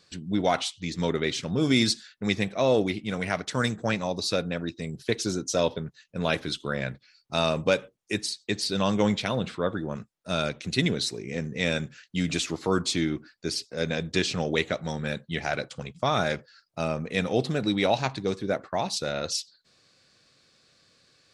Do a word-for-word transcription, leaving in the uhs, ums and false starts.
We watch these motivational movies and we think, oh, we, you know, we have a turning point and all of a sudden everything fixes itself and, and life is grand. Uh, but it's, it's an ongoing challenge for everyone uh, continuously. And, and you just referred to this, an additional wake up moment you had at twenty-five. Um, and ultimately we all have to go through that process